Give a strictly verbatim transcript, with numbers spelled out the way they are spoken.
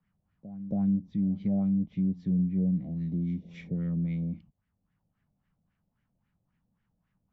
Tan Sweehyang, Ji Soon-jun, and Lee Shermay.